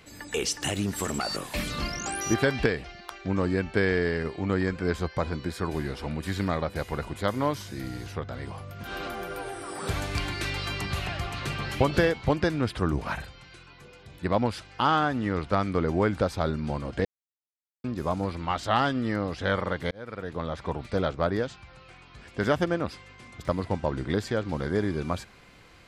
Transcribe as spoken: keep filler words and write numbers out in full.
Estar informado. Vicente, un oyente, un oyente de esos para sentirse orgulloso. Muchísimas gracias por escucharnos y suerte, amigo. Ponte, ponte en nuestro lugar. Llevamos años dándole vueltas al monotema. Llevamos más años R que R con las corruptelas varias. Desde hace menos estamos con Pablo Iglesias, Monedero y demás.